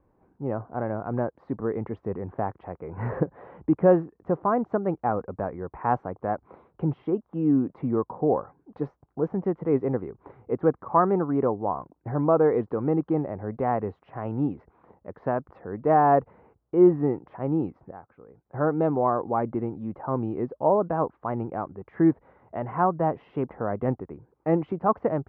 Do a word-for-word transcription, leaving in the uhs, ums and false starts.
you know, I don't know, I'm not super interested in fact-checking. Because to find something out about your past like that can shake you to your core. Just listen to today's interview. It's with Carmen Rita Wong. Her mother is Dominican and her dad is Chinese. Except her dad isn't Chinese, actually. Her memoir, Why Didn't You Tell Me, is all about finding out the truth and how that shaped her identity. And she talks to N